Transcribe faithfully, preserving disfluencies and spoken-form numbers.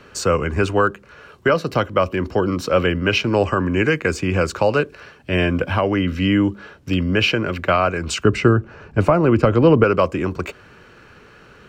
So in his work, we also talk about the importance of a missional hermeneutic, as he has called it, and how we view the mission of God in Scripture. And finally, we talk a little bit about the implications